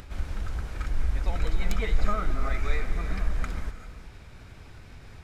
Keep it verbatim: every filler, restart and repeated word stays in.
It's almost, you get it turned the right way.